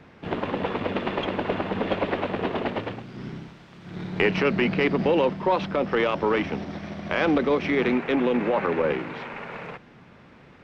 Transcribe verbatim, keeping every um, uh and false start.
It should be capable of cross-country operations and negotiating inland waterways.